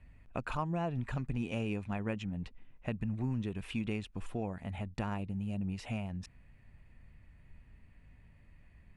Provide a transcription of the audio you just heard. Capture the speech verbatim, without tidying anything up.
A comrade in Company A of my regiment had been wounded a few days before and had died in the enemy's hands.